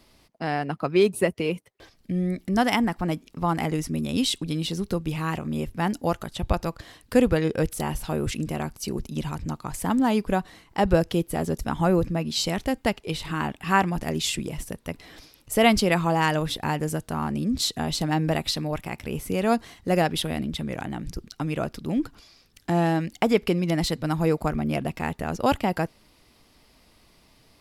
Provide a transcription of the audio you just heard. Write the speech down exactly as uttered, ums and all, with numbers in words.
a végzetét. Na de ennek van egy van előzménye is, ugyanis az utóbbi három évben orka csapatok körülbelül ötszáz hajós interakciót írhatnak a számlájukra, ebből kétszázötven hajót meg is sértettek, és hár, hármat el is süllyesztettek. Szerencsére halálos áldozata nincs, sem emberek, sem orkák részéről, legalábbis olyan nincs, amiről, nem tud, amiről tudunk. Egyébként minden esetben a hajókormány érdekelte az orkákat,